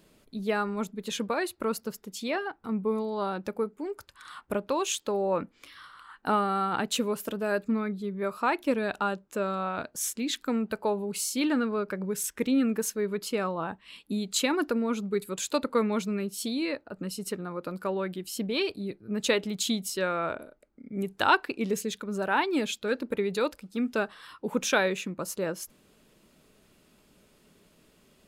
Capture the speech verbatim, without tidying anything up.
Я, может быть, ошибаюсь, просто в статье был такой пункт про то, что от чего страдают многие биохакеры, от э, слишком такого усиленного как бы скрининга своего тела. И чем это может быть? Вот что такое можно найти относительно вот онкологии в себе и начать лечить э, не так или слишком заранее, что это приведет к каким-то ухудшающим последствиям?